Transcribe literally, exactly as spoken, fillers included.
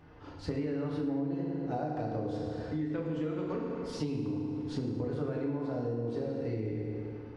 Sería de doce móviles a catorce. ¿Y están funcionando con? cinco. Sí, por eso venimos a denunciar eh,